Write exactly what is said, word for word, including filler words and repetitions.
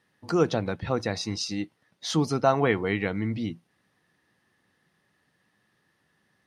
各站的票价信息，数字单位为人民币。